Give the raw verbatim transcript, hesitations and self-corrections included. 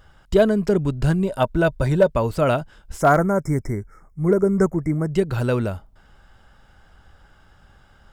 त्यानंतर बुद्धांनी आपला पहिला पावसाळा सारनाथ येथे मुळगंधकुटीमध्ये घालवला.